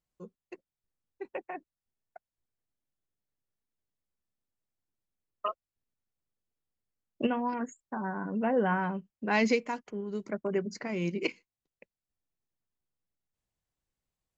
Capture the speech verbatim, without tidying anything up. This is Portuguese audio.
Nossa, vai lá, vai ajeitar tudo pra poder buscar ele.